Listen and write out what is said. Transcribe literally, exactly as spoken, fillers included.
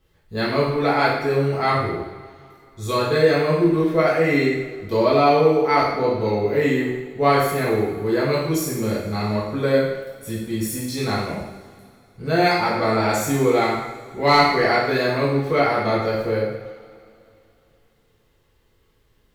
yameʋu la ate ŋu aho. Zɔ ɖe yameʋuɖoƒea eye dɔwɔlawo akpɔ gbɔ wò eye woafia wò wò yameʋu si me nànɔ kple zikpui si dzi nànɔ. Ne agba le asiwò la, woaxɔe ade yameʋu ƒe agbateƒe.